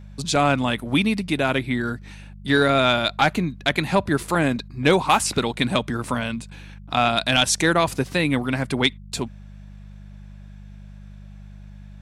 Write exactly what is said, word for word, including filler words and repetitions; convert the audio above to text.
John, like, we need to get out of here. You're, uh, I can, I can help your friend. No hospital can help your friend. Uh, and I scared off the thing, and we're gonna have to wait till